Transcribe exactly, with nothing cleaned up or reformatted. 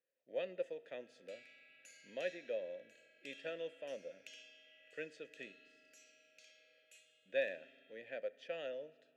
Wonderful Counselor, Mighty God, Eternal Father, Prince of Peace. There we have a child